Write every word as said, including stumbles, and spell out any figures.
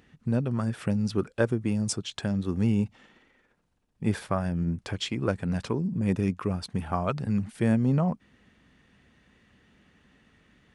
None of my friends would ever be on such terms with me. If I am touchy like a nettle, may they grasp me hard and fear me not.